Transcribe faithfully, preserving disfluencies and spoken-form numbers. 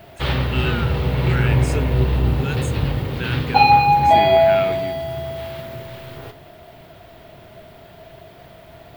Um, alright, so let's back up to how you